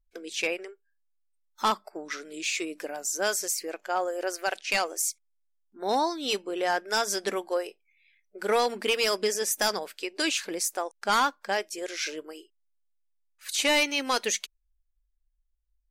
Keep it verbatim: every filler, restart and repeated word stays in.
намечайным, а к ужину еще и гроза засверкала и разворчалась. Молнии были одна за другой. Гром гремел без остановки, дождь хлестал как одержимый. В чайной матушке